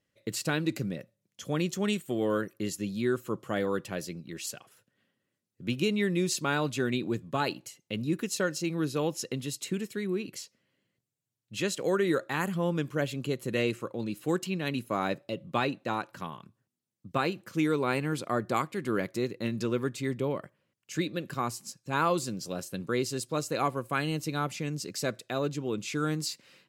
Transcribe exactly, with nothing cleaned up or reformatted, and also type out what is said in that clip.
It's time to commit. twenty twenty-four is the year for prioritizing yourself. Begin your new smile journey with Byte, and you could start seeing results in just two to three weeks. Just order your at-home impression kit today for only fourteen ninety-five at byte dot com. Byte clear liners are doctor-directed and delivered to your door. Treatment costs thousands less than braces, plus they offer financing options, accept eligible insurance,